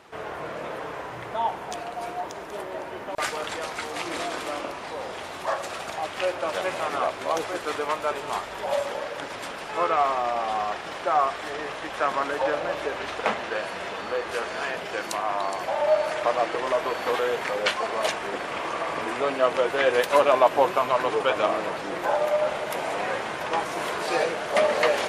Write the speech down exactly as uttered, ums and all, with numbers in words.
Aspetta, aspetta un attimo, aspetta, devo andare in macchina. Ora si sta, si stava leggermente riprendendo, leggermente, ma ho parlato con la dottoressa, adesso guardi, bisogna vedere, ora la portano all'ospedale.